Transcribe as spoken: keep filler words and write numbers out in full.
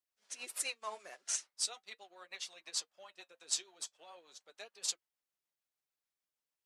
D C moment. Some people were initially disappointed that the zoo was closed, but that disappointment